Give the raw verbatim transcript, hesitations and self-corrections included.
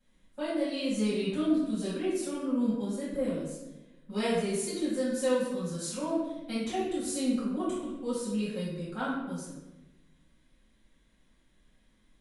Finally, they returned to the great throne room of the palace, where they seated themselves on the throne and tried to think what could possibly have become of them.